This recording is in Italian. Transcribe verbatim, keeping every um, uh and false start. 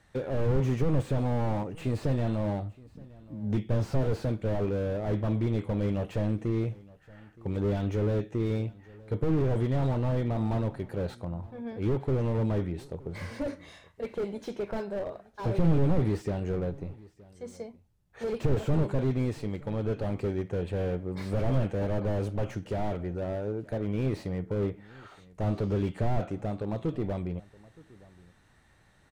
Eh, oggigiorno siamo, ci insegnano di pensare sempre al, ai bambini come innocenti, come dei angioletti, che poi li roviniamo noi man mano che crescono. Mm-hmm. Io quello non l'ho mai visto così. Perché dici che quando... Perché non li ho mai visti angioletti. Sì, sì. Cioè, sono carinissimi, come ho detto anche di te, cioè veramente era da sbaciucchiarvi, da carinissimi, poi tanto delicati, tanto, ma tutti i bambini.